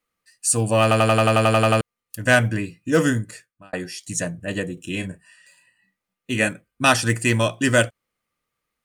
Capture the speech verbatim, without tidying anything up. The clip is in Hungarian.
Szóval Wembley, jövünk május tizennegyedikén. Igen, második téma, Liverpool